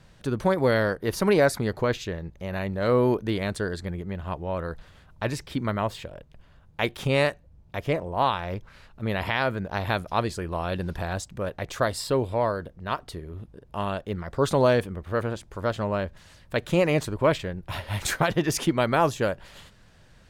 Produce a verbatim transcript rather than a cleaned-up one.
to the point where if somebody asks me a question and I know the answer is going to get me in hot water, I just keep my mouth shut. I can't I can't lie. I mean, I have and I have obviously lied in the past, but I try so hard not to uh, in my personal life, in my prof- professional life. If I can't answer the question, I try to just keep my mouth shut.